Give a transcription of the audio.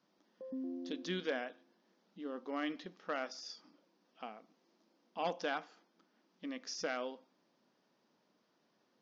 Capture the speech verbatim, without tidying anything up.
To do that, you are going to press uh, Alt F in Excel,